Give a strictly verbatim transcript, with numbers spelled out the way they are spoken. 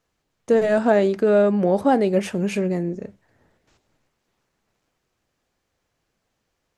对，还有一个魔幻的一个城市感觉。